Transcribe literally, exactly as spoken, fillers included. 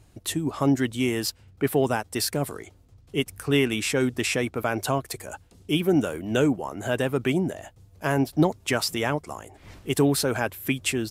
two hundred years before that discovery. It clearly showed the shape of Antarctica, even though no one had ever been there. And not just the outline. It also had features